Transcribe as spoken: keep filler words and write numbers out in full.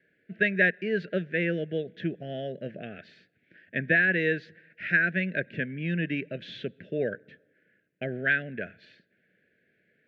something that is available to all of us, and that is having a community of support around us.